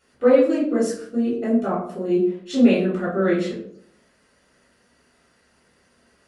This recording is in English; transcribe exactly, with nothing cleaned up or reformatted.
Bravely, briskly, and thoughtfully she made her preparation.